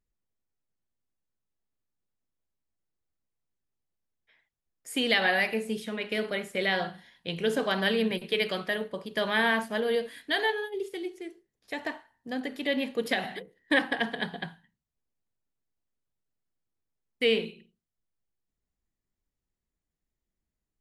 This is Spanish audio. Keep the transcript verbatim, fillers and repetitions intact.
Sí, la verdad que sí, yo me quedo por ese lado. Incluso cuando alguien me quiere contar un poquito más o algo, yo, no, no, no, listo, listo, ya está, no te quiero ni escuchar. Sí,